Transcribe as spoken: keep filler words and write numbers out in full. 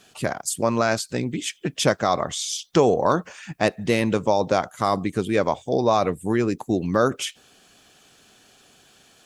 podcast. One last thing, be sure to check out our store at dan duval dot com because we have a whole lot of really cool merch.